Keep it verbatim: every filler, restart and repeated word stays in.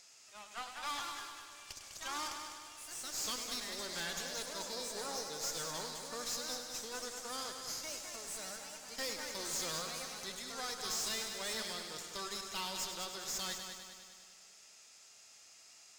Some people imagine that the whole world is their own personal Tour de France. Hey, poser, did you ride the same way among the thirty thousand other cyclists?